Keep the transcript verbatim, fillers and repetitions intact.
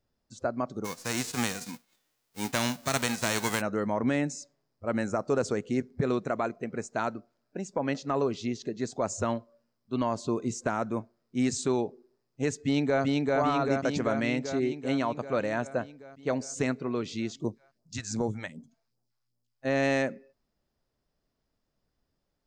do estado de Mato Grosso. É isso mesmo. Então, parabenizar aí o governador Mauro Mendes, parabenizar toda a sua equipe pelo trabalho que tem prestado, principalmente na logística de escoação do nosso estado. Isso respinga pinga, qualitativamente pinga, pinga, em Alta Floresta, pinga, pinga, que é um centro logístico de desenvolvimento. É...